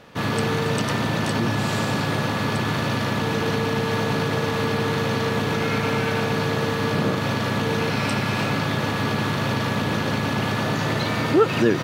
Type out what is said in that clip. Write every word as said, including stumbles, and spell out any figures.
Whoop, there.